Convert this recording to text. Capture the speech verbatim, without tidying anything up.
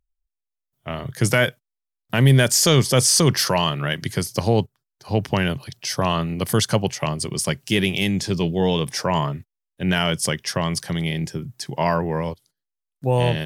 Because uh, that, I mean, that's so that's so Tron, right? Because the whole the whole point of like Tron, the first couple Trons, it was like getting into the world of Tron, and now it's like Tron's coming into to our world. Well, and